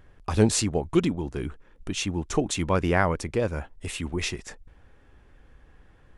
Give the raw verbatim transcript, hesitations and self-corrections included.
I don't see what good it will do, but she will talk to you by the hour together, if you wish it.